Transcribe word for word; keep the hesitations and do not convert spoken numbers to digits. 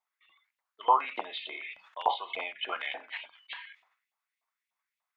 The Modi dynasty also came to an end.